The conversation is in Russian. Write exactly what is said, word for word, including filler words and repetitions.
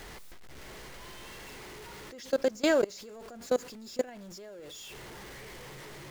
Ты что-то делаешь, его концовки ни хера не делаешь.